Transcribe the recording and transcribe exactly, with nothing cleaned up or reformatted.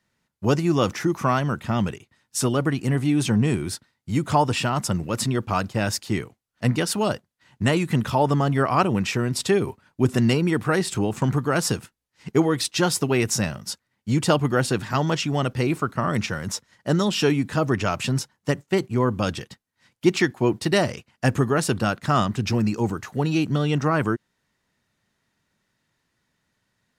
Whether you love true crime or comedy, celebrity interviews or news, you call the shots on what's in your podcast queue. And guess what? Now you can call them on your auto insurance too with the Name Your Price tool from Progressive. It works just the way it sounds. You tell Progressive how much you want to pay for car insurance, and they'll show you coverage options that fit your budget. Get your quote today at Progressive dot com to join the over twenty-eight million drivers.